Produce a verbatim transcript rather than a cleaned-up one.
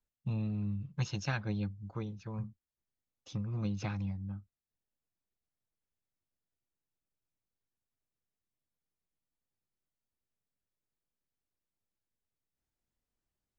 嗯，而且价格也不贵，就挺物美价廉的。